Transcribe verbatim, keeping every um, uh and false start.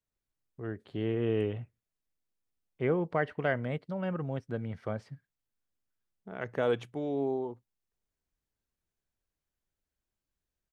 Porque eu, particularmente, não lembro muito da minha infância. Ah, cara, tipo,